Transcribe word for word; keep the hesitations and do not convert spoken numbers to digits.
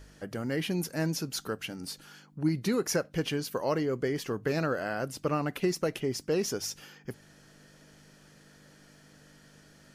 Donations and subscriptions. We do accept pitches for audio-based or banner ads, but on a case-by-case basis. If